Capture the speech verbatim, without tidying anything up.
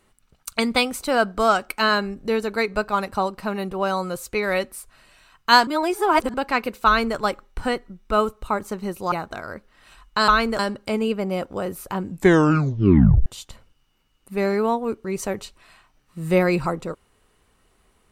And thanks to a book, um, there's a great book on it called Conan Doyle and the Spirits. Um, at least I had the book I could find that like put both parts of his life together. Um, um, and even it was um, very well very well researched, very hard to